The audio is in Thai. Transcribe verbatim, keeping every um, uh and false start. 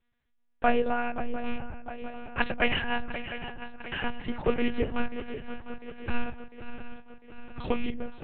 ไปลาไปลาอาจจะไปหาไปหาไปหาที่คนเยอะมากคนมีแบบ